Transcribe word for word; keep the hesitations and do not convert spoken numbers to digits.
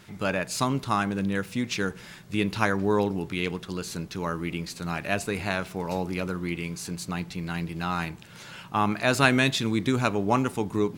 But at some time in the near future, the entire world will be able to listen to our readings tonight, as they have for all the other readings since nineteen ninety-nine. Um, as I mentioned, we do have a wonderful group